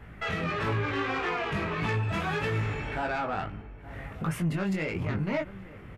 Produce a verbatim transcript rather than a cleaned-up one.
Karavan. Gospođo Đorđe, ja ne